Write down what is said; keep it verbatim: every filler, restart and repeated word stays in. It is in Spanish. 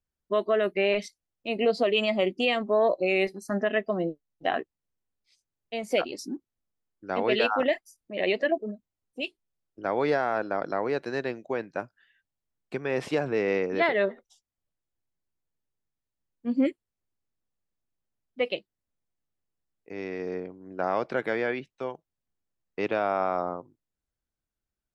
poco lo que es incluso líneas del tiempo, es bastante recomendable. En series, ¿no? La En voy a, películas, mira, yo te lo pongo. ¿Sí? la voy a, la, la voy a tener en cuenta. ¿Qué me decías de, de pe- Claro. Ujú. ¿De qué? eh, la otra que había visto era